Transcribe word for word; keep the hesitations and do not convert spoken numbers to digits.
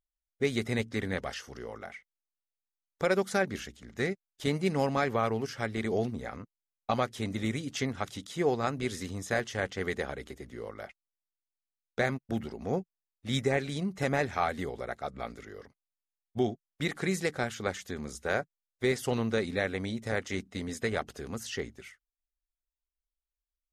ve yeteneklerine başvuruyorlar. Paradoksal bir şekilde, kendi normal varoluş halleri olmayan ama kendileri için hakiki olan bir zihinsel çerçevede hareket ediyorlar. Ben bu durumu, liderliğin temel hali olarak adlandırıyorum. Bu, bir krizle karşılaştığımızda ve sonunda ilerlemeyi tercih ettiğimizde yaptığımız şeydir.